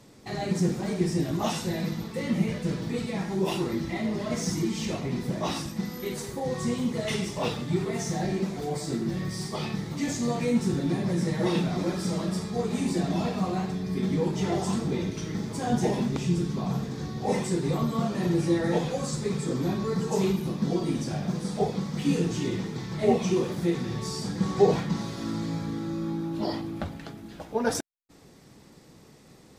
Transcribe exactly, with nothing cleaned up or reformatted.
L A to Vegas in a Mustang, then head to Big Apple for an N Y C shopping fest. It's fourteen days of U S A awesomeness. Just log into the members area of our website or use our mobile app for your chance to win. Terms and conditions apply. Head to the online members area or speak to a member of the team for more details. Pure Gym. Enjoy fitness.